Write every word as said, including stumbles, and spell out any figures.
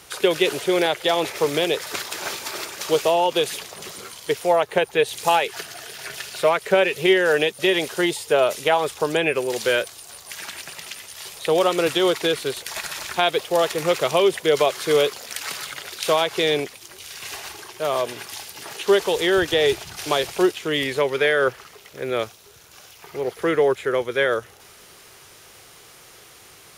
Still getting two and a half gallons per minute with all this before I cut this pipe. So I cut it here and it did increase the gallons per minute a little bit. So what I'm going to do with this is have it to where I can hook a hose bib up to it so I can um, trickle irrigate my fruit trees over there in the little fruit orchard over there.